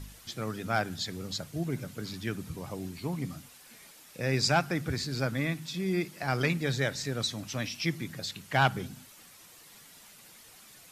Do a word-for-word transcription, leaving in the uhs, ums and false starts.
Extraordinário de Segurança Pública, presidido pelo Raul Jungmann, é exata e precisamente, além de exercer as funções típicas que cabem